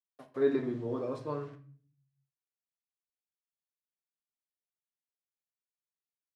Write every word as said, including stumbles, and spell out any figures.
إيه اللي بيبيعوه ده أصلًا؟